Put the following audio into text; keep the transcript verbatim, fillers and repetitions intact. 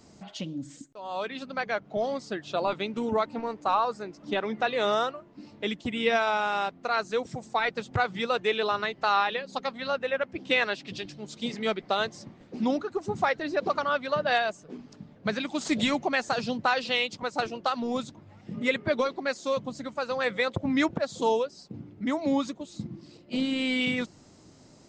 Então, a origem do Mega Concert, ela vem do Rocky mil, que era um italiano. Ele queria trazer o Foo Fighters pra vila dele lá na Itália, só que a vila dele era pequena, acho que tinha tipo, uns quinze mil habitantes. Nunca que o Foo Fighters ia tocar numa vila dessa. Mas ele conseguiu começar a juntar gente, começar a juntar músico, e ele pegou e começou, conseguiu fazer um evento com mil pessoas, mil músicos, e